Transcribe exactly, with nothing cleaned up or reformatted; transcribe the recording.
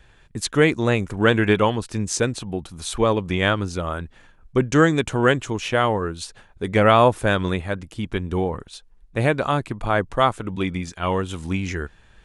Its great length rendered it almost insensible to the swell of the Amazon, but during the torrential showers, the Garral family had to keep indoors. They had to occupy profitably these hours of leisure.